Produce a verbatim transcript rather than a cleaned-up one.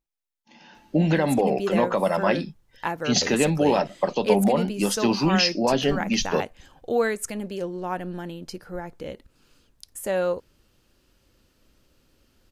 Un gran vol que no acabarà mai, fins que haguem volat per tot el món i els teus ulls ho hagin vist tot. Or it's going to be a lot of money to correct it. So